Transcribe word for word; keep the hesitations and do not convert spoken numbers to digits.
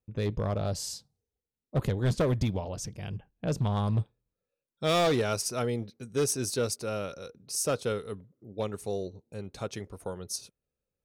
they brought us... Okay, we're going to start with Dee Wallace again as Mom. Oh, yes. I mean, this is just uh, such a, a wonderful and touching performance